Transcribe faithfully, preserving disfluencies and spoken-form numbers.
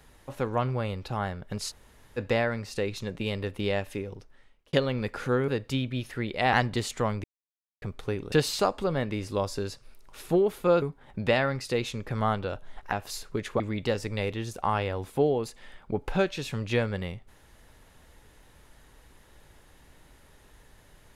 off the runway in time and stopped the bearing station at the end of the airfield, killing the crew of the D B three F and destroying the completely. To supplement these losses, four further bearing station commander Fs, which were redesignated as I L fours, were purchased from Germany.